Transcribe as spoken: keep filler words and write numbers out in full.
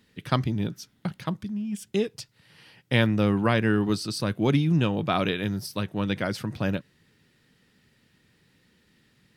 accompanies accompanies it. And the writer was just like, what do you know about it? And it's like one of the guys from Planet